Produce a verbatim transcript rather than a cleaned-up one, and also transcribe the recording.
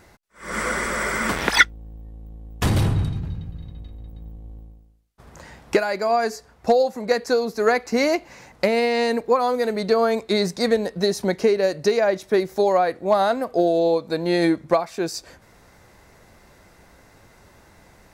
G'day guys, Paul from Get Tools Direct here, and what I'm going to be doing is giving this Makita D H P four eighty-one, or the new brushless